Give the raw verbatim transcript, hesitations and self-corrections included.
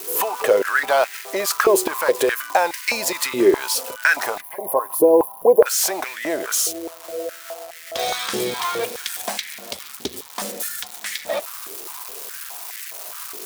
Fault Code Reader is cost-effective and easy to use, and can pay for itself with a single use.